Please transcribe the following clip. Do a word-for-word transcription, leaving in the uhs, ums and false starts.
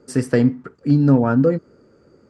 se está imp- innovando